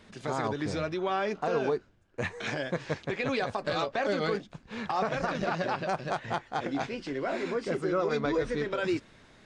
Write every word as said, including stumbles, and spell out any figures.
il festival ah, okay. dell'isola di Wight. Allora, vuoi... eh, perché lui ha fatto ha aperto, eh, il... ha aperto gli... è difficile, guarda che voi siete, voi due siete bravissimi.